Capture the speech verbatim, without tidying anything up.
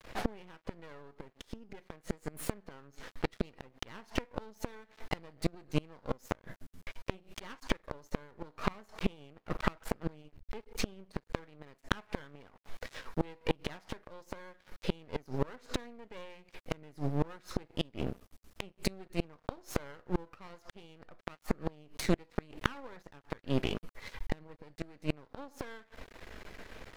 and we have to know the key differences in symptoms between a gastric ulcer and a duodenal ulcer. A gastric ulcer will cause pain approximately fifteen to thirty minutes after a meal. With a gastric ulcer, pain is worse during the day and is worse with eating. A duodenal ulcer will cause pain approximately two to three hours after eating. And with a duodenal ulcer,